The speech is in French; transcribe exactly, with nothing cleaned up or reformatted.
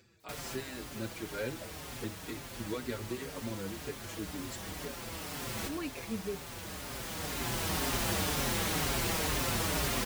assez naturel et, et qui doit garder, à mon avis, quelque chose de spécial. Où écrivez-vous ?